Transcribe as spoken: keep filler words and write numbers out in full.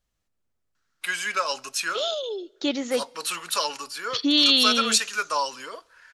Gözüyle aldatıyor. Geri zek. Fatma Turgut'u aldatıyor. Grup zaten o şekilde dağılıyor.